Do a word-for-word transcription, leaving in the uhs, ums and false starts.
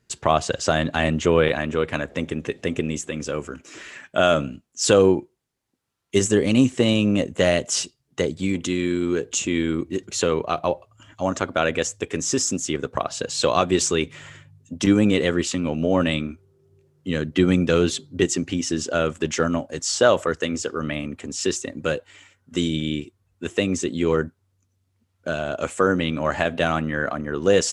process. I, I enjoy, I enjoy kind of thinking, th- thinking these things over. Um, so is there anything that, that you do to, so I, I, I want to talk about, I guess, the consistency of the process. So obviously doing it every single morning, you know, doing those bits and pieces of the journal itself are things that remain consistent, but the, the things that you're uh, affirming or have down on your, on your list,